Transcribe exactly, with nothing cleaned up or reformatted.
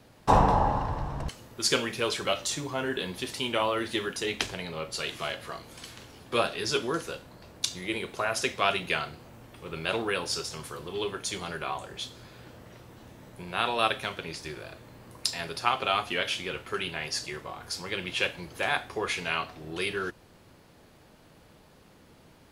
This gun retails for about two hundred fifteen dollars, give or take, depending on the website you buy it from. But is it worth it? You're getting a plastic body gun with a metal rail system for a little over two hundred dollars. Not a lot of companies do that. And to top it off, you actually get a pretty nice gearbox. And we're going to be checking that portion out later.